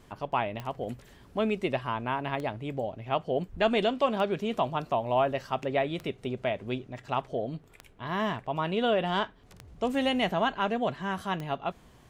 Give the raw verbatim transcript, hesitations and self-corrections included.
เข้าไปนะครับผมไม่มีติดฐานะนะฮะอย่างที่บอกนะครับผมดาเมจเริ่มต้นนะครับอยู่ที่ สองพันสองร้อย เลยครับระยะยี่สิบตีแปดวินะครับผมอ่าประมาณนี้เลยนะฮะตัวฟิเลนเนี่ยสามารถอัพได้หมดห้าขั้นนะครับ